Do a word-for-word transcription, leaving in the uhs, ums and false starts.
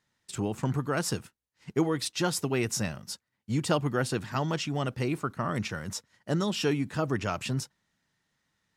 tool from Progressive. It works just the way it sounds. You tell Progressive how much you want to pay for car insurance, and they'll show you coverage options